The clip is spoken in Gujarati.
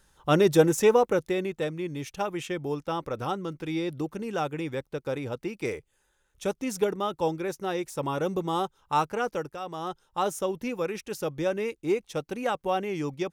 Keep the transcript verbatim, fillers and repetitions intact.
અને જનસેવા પ્રત્યેની તેમની નિષ્ઠા વિશે બોલતાં પ્રધાનમંત્રીએ દુઃખની લાગણી વ્યક્ત કરી હતી કે, છત્તીસગઢમાં કોંગ્રેસના એક સમારંભમાં આકરા તડકામાં આ સૌથી વરિષ્ઠ સભ્યને એક છત્રી આપવાને યોગ્ય